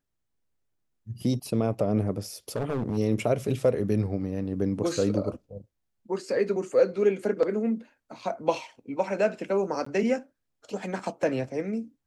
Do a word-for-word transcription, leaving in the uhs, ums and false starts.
اكيد سمعت عنها، بس بصراحة يعني مش عارف ايه الفرق بينهم، يعني بين بص بورسعيد بقى، وبورسعيد. بورسعيد وبورفؤاد دول اللي الفرق ما بينهم ح- بحر. البحر ده بتركبه معدية بتروح الناحية التانية، فاهمني؟